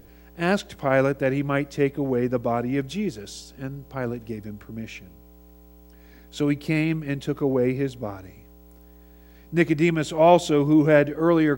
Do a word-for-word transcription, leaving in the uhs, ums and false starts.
asked Pilate that he might take away the body of Jesus, and Pilate gave him permission. So he came and took away his body. Nicodemus also, who had earlier